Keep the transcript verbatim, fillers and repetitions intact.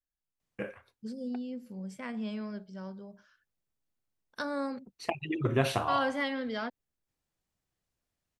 不是衣服，夏天用的比较多。嗯，夏天用的比较哦，夏少。天用的比较